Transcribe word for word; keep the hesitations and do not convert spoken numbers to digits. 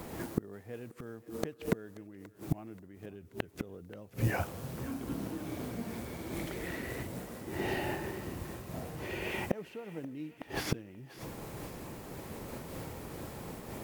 We were headed for Pittsburgh, and we wanted to be headed to Philadelphia. It was sort of a neat thing.